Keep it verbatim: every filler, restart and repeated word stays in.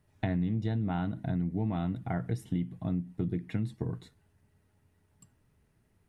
An Indian man and woman are asleep on public transport.